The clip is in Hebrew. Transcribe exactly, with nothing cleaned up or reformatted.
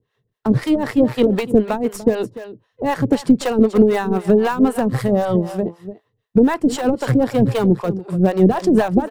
הכי הכי הכי לביץ אין בייץ של איך התשתית שלנו בנויה ולמה זה אחר ובאמת השאלות הכי הכי הכי עמוקות ואני יודעת שזה עבד